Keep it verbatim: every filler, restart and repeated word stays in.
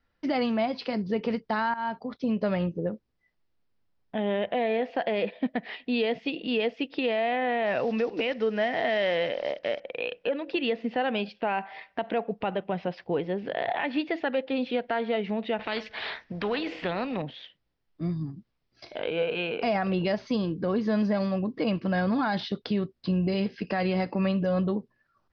derem match, quer dizer que ele tá curtindo também, entendeu? É, é essa é e esse e esse que é o meu medo, né? É- é- é- eu não queria, sinceramente, estar tá, tá preocupada com essas coisas. É, A gente sabe que a gente já tá já junto já faz dois anos. Uhum. É, É, é, amiga, assim, dois anos é um longo tempo, né? Eu não acho que o Tinder ficaria recomendando